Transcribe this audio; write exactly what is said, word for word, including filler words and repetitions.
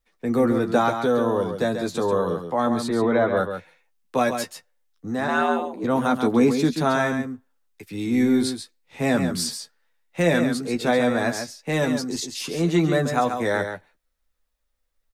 then go to the doctor or the dentist or pharmacy or whatever. But now you don't have to waste your time if you use Hims. Hims, H I M S, Hims is changing men's healthcare